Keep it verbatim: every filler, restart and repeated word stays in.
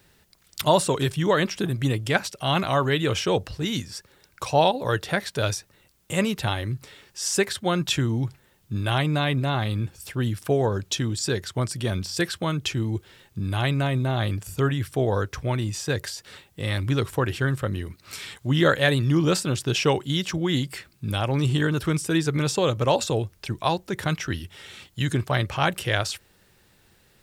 Also, if you are interested in being a guest on our radio show, please call or text us anytime, six one two, nine nine nine, three four two six. Once again, six one two, nine nine nine, three four two six. And we look forward to hearing from you. We are adding new listeners to the show each week, not only here in the Twin Cities of Minnesota, but also throughout the country. You can find podcasts